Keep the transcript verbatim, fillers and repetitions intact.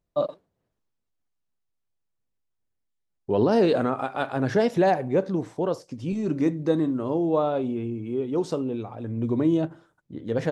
آه، والله انا انا شايف لاعب جات له فرص كتير جدا ان هو ي- ي- يوصل للع- للنجوميه يا باشا.